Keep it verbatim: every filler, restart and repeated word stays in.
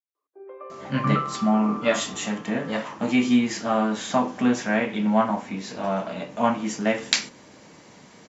Mm-hmm. That small yeah. sh shelter. Yeah. Okay, he's uh sockless, right? In one of his uh on his left